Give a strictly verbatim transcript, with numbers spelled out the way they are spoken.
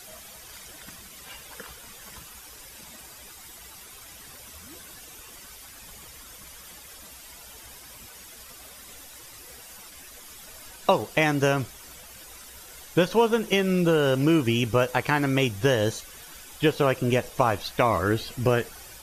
Oh, and um, this wasn't in the movie, but I kind of made this just so I can get five stars. But